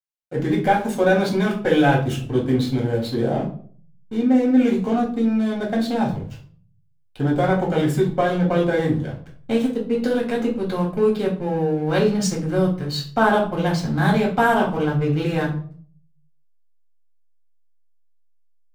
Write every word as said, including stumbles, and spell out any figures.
επειδή κάθε φορά ένας νέος πελάτης σου προτείνει συνεργασία, είναι, είναι λογικό να, την, να κάνεις λάθος. Και μετά να αποκαλυφθεί ότι πάλι είναι πάλι τα ίδια. Έχετε πει τώρα κάτι που το ακούω και από Έλληνες εκδότες. Πάρα πολλά σενάρια, πάρα πολλά βιβλία.